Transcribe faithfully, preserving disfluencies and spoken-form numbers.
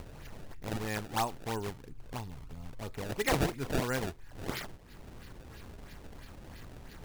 And then out for, oh my god, okay, I think I hate this already.